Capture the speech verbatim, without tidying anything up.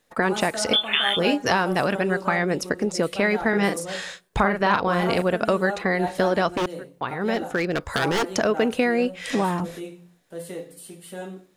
background checks incorrectly. Um, that would have been requirements for concealed carry permits. Part of that one, it would have overturned Philadelphia's requirement for even a permit to open carry. Wow.